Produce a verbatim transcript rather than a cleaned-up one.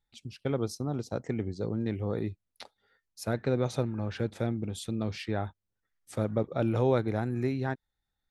مش مشكلة، بس أنا اللي ساعات اللي بيزاولني اللي هو إيه، ساعات كده بيحصل مناوشات فاهم بين السنة والشيعة، فببقى اللي هو يا جدعان ليه يعني؟